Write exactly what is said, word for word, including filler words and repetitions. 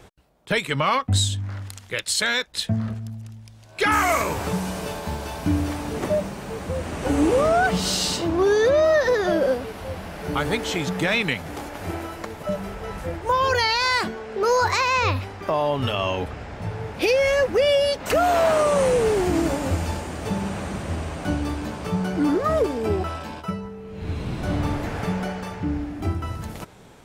Take your marks. Get set. Go! Whoosh! Woo! I think she's gaining. More air! More air! Oh, no. Here we go!